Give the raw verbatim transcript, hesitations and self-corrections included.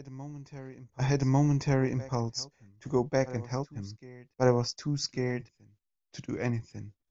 I had a momentary impulse to go back and help him, but I was too scared to do anything.